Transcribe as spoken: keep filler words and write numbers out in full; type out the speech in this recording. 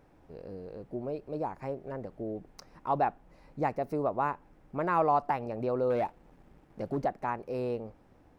เออเออกูไม่ไม่อยากให้นั่นเดี๋ยวกูเอาแบบอยากจะฟีลแบบว่ามะนาวรอแต่งอย่างเดียวเลยอ่ะเดี๋ยวกูจัดการเอง